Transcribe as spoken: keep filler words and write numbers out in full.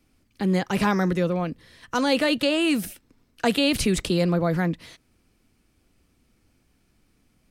and the, I can't remember the other one. And like I gave I gave two to Cian, my boyfriend.